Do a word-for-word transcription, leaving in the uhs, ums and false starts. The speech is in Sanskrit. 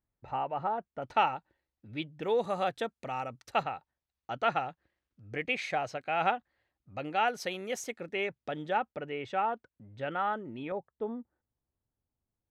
भावः तथा विद्रोहः च प्रारब्धः, अतः ब्रिटिश्शासकाः बङ्गाल्सैन्यस्य कृते पञ्जाब्प्रदेशात् जनान् नियोक्तुं